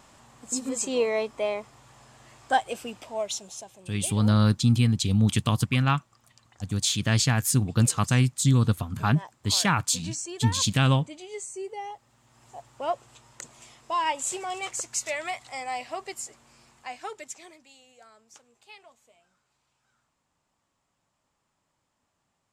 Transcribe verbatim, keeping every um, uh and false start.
You can see it right there. But if we pour some stuff in. 所以说呢，今天的节目就到这边啦，那就期待下一次我跟茶斋之友的访谈的下集，敬请期待咯。Did you just see that? Well, bye. See my next experiment, and I hope it's, I hope it's gonna be um some candle thing.